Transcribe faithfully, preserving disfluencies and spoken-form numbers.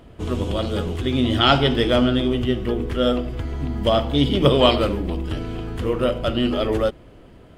Doctor भगवान का रूप, लेकिन यहाँ के देखा मैंने कि ये डॉक्टर वाकई ही भगवान का रूप होते हैं। डॉक्टर अनिल अरोड़ा